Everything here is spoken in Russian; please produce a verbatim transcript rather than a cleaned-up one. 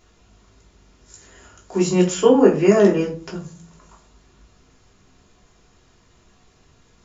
кузнецова виолетта